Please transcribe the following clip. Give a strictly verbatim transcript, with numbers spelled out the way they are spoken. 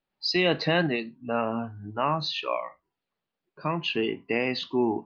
She attended the North Shore Country Day School.